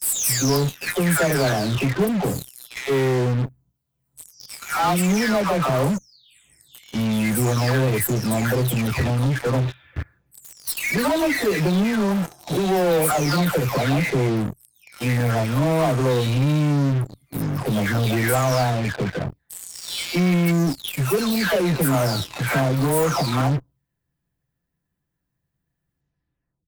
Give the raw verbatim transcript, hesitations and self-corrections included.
Dios encargará en su tiempo. Eh, a mí me ha pasado, y digo, no debo decir nombres en este momento, pero digamos que de niño hubo algunas personas que me engañó, habló de mí, que me ayudaba, etcétera. Y yo nunca hice nada, o sea, yo jamás